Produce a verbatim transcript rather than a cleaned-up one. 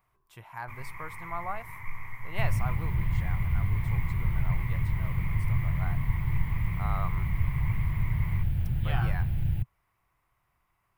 to have this person in my life, then yes, I will reach out and I will talk to them and I will get to know them and stuff like that. Um, but yeah. yeah.